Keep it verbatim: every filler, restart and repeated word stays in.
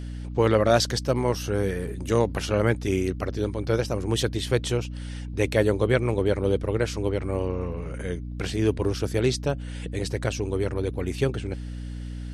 Pues la verdad es que estamos, eh, yo personalmente y el partido en Pontevedra, estamos muy satisfechos de que haya un gobierno, un gobierno de progreso, un gobierno eh, presidido por un socialista, en este caso un gobierno de coalición, que es una...